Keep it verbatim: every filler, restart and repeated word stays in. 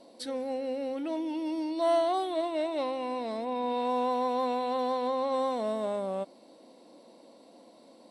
رسول الله